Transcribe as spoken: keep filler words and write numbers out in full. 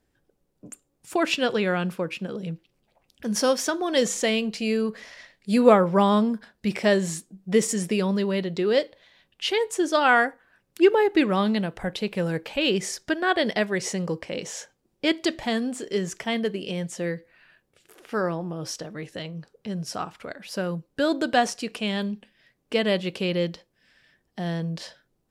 fortunately or unfortunately. And so if someone is saying to you, you are wrong because this is the only way to do it, chances are you might be wrong in a particular case, but not in every single case. It depends is kind of the answer for almost everything in software. So build the best you can, get educated, and